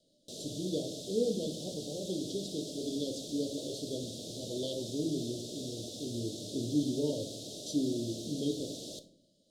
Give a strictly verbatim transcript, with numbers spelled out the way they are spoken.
to do that. And on top of all the logistics, I mean, that's, you have to also then have a lot of room in, your, in, your, in, your, in who you are to make a